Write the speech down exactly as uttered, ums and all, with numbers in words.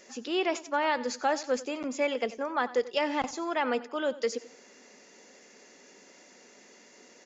kiiresti majanduskasvust ilmselgelt lummatud ja üha suuremaid kulutusi